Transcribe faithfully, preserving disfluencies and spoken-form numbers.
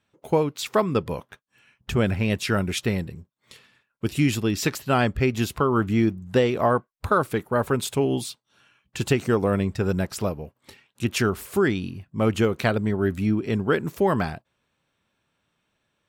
quotes from the book to enhance your understanding. With usually sixty-nine pages per review, they are perfect reference tools to take your learning to the next level. Get your free Mojo Academy review in written format